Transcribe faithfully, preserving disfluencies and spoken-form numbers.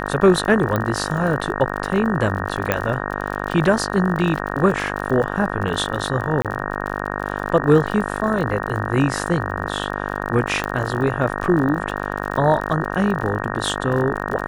Suppose anyone desire to obtain them together, he does indeed wish for happiness as a whole. But will he find it in these things, which, as we have proved, are unable to bestow what